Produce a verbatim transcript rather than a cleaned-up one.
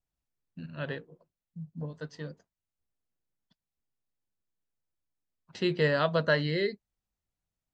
अरे बहुत अच्छी बात। ठीक है, आप बताइए।